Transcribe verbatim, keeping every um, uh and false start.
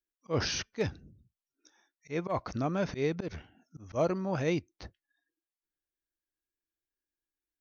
Ørske. Jeg vakna med feber, varm og heit.